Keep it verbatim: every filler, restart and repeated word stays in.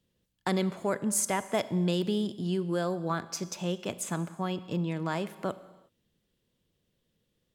an important step that maybe you will want to take at some point in your life, but